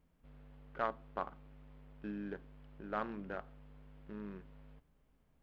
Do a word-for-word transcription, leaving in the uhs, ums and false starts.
K, L, lambda, M.